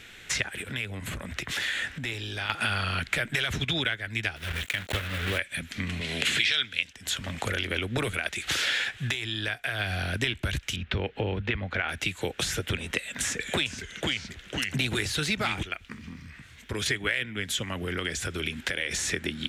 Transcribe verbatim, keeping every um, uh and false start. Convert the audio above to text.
nei confronti della, uh, della futura candidata, perché ancora non lo è um, ufficialmente, insomma ancora a livello burocratico, del, uh, del Partito Democratico statunitense. Quindi, quindi, quindi di questo si parla, proseguendo insomma quello che è stato l'interesse degli